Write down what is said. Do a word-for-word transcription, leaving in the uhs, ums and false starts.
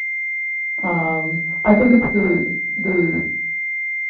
Um, I thought that the, the